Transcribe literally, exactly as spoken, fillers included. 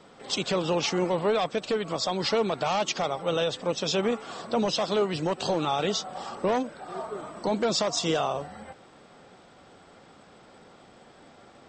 წითელ ზოლში ვიმყოფები, აფეთქებითმა სამუშაოებმა დააჩქარა ყველა ეს პროცესები და მოსახლეობის მოთხოვნა არის, რომ კომპენსაცია